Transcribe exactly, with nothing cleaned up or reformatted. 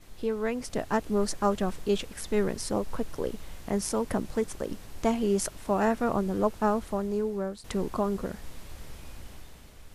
He wrings the utmost out of each experience so quickly and so completely that he is forever on the lookout for new worlds to conquer.